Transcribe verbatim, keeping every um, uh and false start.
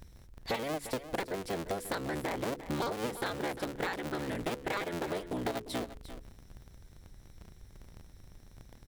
Hellenistic ప్రపంచంతో సంబంధాలు మౌర్య సామ్రాజ్యం ప్రారంభం నుండి ప్రారంభమై ఉండవచ్చు.